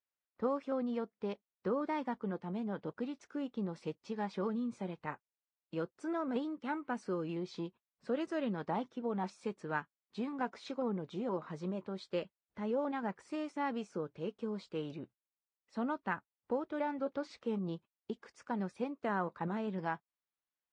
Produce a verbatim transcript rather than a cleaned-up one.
投票によって同大学のための独立区域の設置が承認された。よっつのメインキャンパスを有し、それぞれの大規模な施設は、準学士号の授与をはじめとして、多様な学生サービスを提供している。その他、ポートランド都市圏にいくつかのセンターを構えるが、